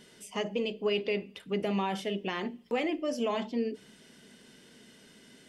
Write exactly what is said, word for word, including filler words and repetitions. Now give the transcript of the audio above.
has been equated with the Marshall Plan. When it was launched in